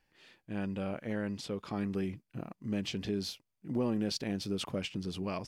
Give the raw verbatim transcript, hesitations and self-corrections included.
And uh, Aaron so kindly uh, mentioned his willingness to answer those questions as well.